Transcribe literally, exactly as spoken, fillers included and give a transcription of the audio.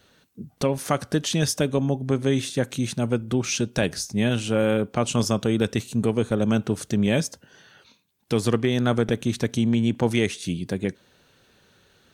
to faktycznie z tego mógłby wyjść jakiś nawet dłuższy tekst, nie? Że patrząc na to, ile tych kingowych elementów w tym jest, to zrobienie nawet jakiejś takiej mini powieści, tak jak